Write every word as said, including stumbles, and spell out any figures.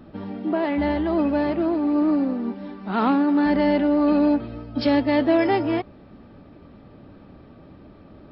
ಬಳಲುವರು ಪಾಮರರು ಜಗದೊಳಗೆ